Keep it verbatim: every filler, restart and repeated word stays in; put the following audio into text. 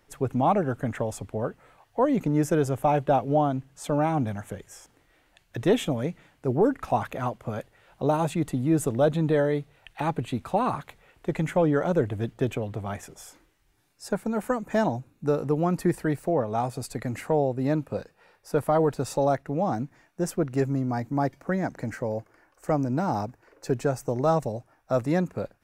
with monitor control support, or you can use it as a five point one surround interface. Additionally, the word clock output allows you to use the legendary Apogee clock to control your other digital devices. So from the front panel, the, the one, two, three, four allows us to control the input. So if I were to select one, this would give me my mic preamp control from the knob to adjust the level of the input.